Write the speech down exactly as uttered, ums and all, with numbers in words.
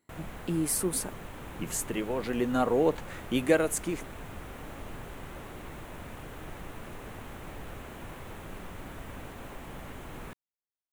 Иисуса. И встревожили народ и городских